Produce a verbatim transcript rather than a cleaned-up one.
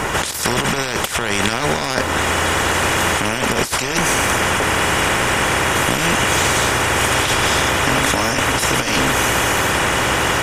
Just a little bit extra, not a lot. Alright, that's good. Alright. And apply it to the vein.